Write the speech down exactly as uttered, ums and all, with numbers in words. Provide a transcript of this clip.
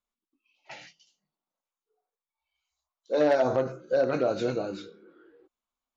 É, vai- é verdade, é verdade.